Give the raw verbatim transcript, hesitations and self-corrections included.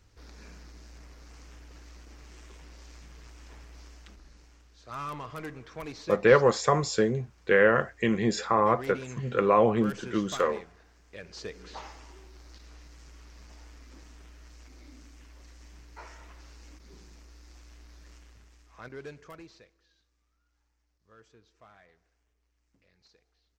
But there was something there in his heart that wouldn't allow him to do so. And six. one hundred twenty-six, verses five and six.